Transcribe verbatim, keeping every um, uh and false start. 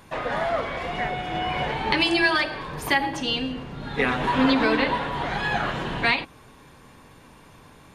I mean, you were like seventeen. Yeah. When you wrote it, right?